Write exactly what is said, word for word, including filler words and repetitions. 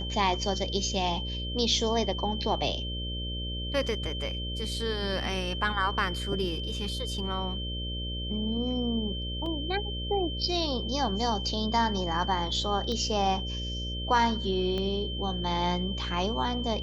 在做着一些秘书类的工作呗。对对对对，就是诶帮老板处理一些事情咯。嗯，哦，那最近你有没有听到你老板说一些关于我们台湾的